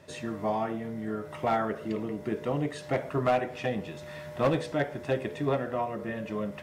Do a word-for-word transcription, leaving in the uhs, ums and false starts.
your volume, your clarity a little bit. Don't expect dramatic changes. Don't expect to take a two hundred dollar banjo and